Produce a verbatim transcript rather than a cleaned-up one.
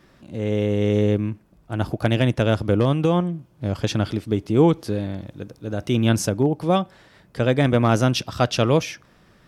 אנחנו כנראה נתארח בלונדון, אחרי שנחליף ביתיות, לדעתי עניין סגור כבר. כרגע הם במאזן אחת שלוש,